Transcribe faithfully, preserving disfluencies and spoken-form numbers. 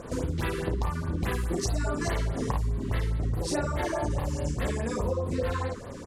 Show me, show me, and I hope you like